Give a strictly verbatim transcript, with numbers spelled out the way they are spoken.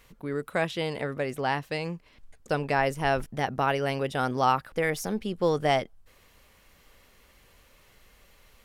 We were crushing, everybody's laughing. Some guys have that body language on lock. There are some people that